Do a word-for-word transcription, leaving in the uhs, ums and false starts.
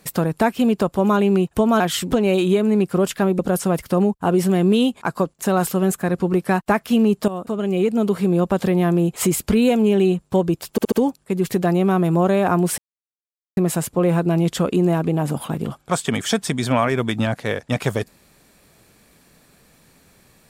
ktoré takýmito pomalými, pomaly až úplne jemnými kročkami dopracovať k tomu, aby sme my, ako celá Slovenská republika, takýmito pomerne jednoduchými opatreniami si spríjemnili pobyt tu, tu, keď už teda nemáme more a musíme Musíme sa spoliehať na niečo iné, aby nás ochladilo. Proste my všetci by sme mali robiť nejaké, nejaké veci.